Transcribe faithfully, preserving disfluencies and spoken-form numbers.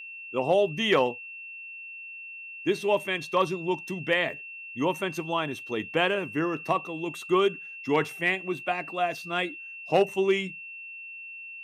the whole deal, this offense doesn't look too bad. The offensive line has played better. Vera Tucker looks good. George Fant was back last night. Hopefully,